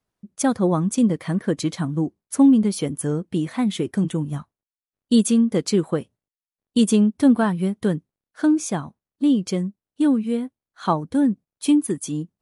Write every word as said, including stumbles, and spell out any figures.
教头王进的坎坷职场路，聪明的选择比汗水更重要。易经的智慧。易经遁卦曰遁，亨小，利贞，又曰好遁，君子吉。